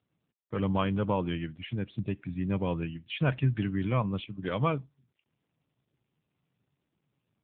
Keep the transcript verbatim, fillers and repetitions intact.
Böyle mine'e bağlıyor gibi düşün. Hepsini tek bir zihne bağlıyor gibi düşün. Herkes birbiriyle anlaşabiliyor ama